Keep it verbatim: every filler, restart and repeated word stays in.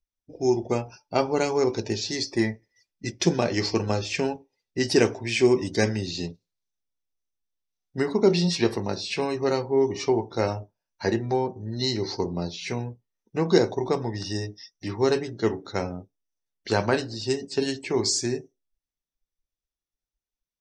amahugurwa ahoraho y'abakatesiste ituma iyo formation igera ku byo igamije. Mu bikorwa byinshi bya formation ihoraho bishoboka harimo n'iyo formation nubwo yakorwa mu bihe bihora bigaruka byamara igihe icyo ari cyo cyose